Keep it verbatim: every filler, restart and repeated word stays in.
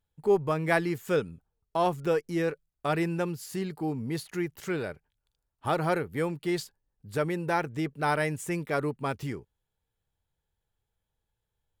को Bengali film of the year Arindam सिलको mystery thriller हर हर ब्योमकेस जमिनदार दीपनारायण सिंहका रूपमा थियो।